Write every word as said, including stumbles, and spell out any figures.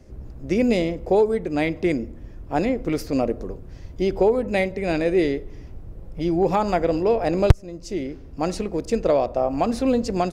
దీన్ని Covid nineteen అని పిలుస్తున్నారు. ఇప్పుడు ఈ కోవిడ్ నైన్టీన్ అనేది ఈ వుహాన్ నగరంలో యానిమల్స్ నుంచి మనుషులకు వచ్చిన తర్వాత మనుషుల నుంచి మనుషులు